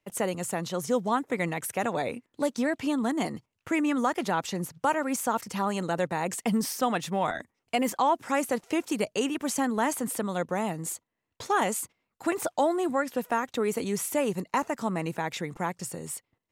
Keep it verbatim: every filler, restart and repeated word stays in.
Setting essentials you'll want for your next getaway, like European linen, premium luggage options, buttery soft Italian leather bags, and so much more. And is all priced at fifty to eighty percent less than similar brands. Plus, Quince only works with factories that use safe and ethical manufacturing practices.